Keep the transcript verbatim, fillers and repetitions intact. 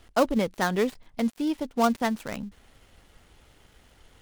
Open it, Sounders, and see if it wants answering.